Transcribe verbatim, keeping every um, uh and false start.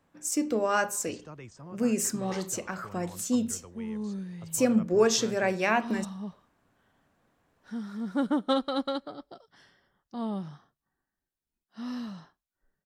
ситуаций вы сможете охватить, тем больше вероятность,